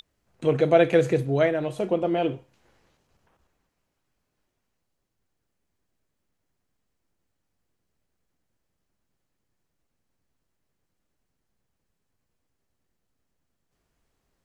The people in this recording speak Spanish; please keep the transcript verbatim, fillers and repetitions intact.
¿Por qué para crees que es buena? No sé, cuéntame algo.